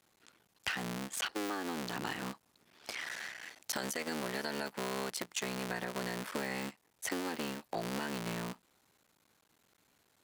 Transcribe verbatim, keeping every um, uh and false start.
단 삼만 원 남아요. 전세금 올려달라고 집주인이 말하고 난 후에 생활이 엉망이네요.